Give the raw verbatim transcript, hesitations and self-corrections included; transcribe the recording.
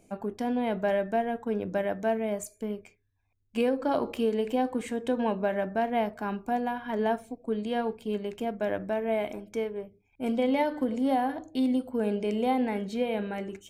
makutano ya barabara kwenye barabara ya Speke. Geuka ukielekea kushoto mwa barabara ya Kampala, halafu kulia ukielekea barabara ya Entebbe. Endelea kulia ili kuendelea na njia ya Maliki.